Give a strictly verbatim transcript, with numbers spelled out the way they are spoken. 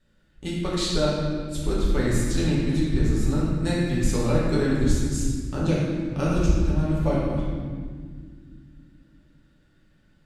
İlk bakışta Spotify streaming müzik piyasasının Netflix olarak görebilirsiniz. Ancak arada çok temel bir fark var.